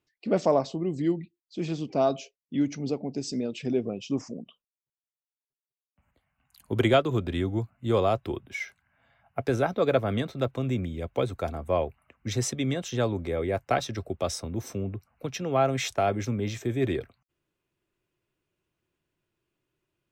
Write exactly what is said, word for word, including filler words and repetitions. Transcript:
que vai falar sobre o V I L G, seus resultados e últimos acontecimentos relevantes do fundo. Obrigado, Rodrigo, e olá a todos. Apesar do agravamento da pandemia após o Carnaval, os recebimentos de aluguel e a taxa de ocupação do fundo continuaram estáveis no mês de fevereiro.